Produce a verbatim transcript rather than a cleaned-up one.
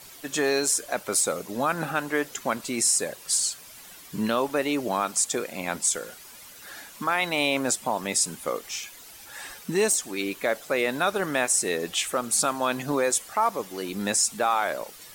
Messages, episode one hundred twenty-six. Nobody wants to answer. My name is Paul Mason Foch. This week I play another message from someone who has probably misdialed.